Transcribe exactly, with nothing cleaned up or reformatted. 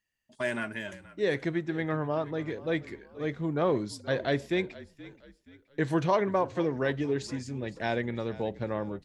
plan on him. Yeah, it could be Domingo Germán. Like, like, like, who knows? I, I think if we're talking about for the regular season, like adding another bullpen arm or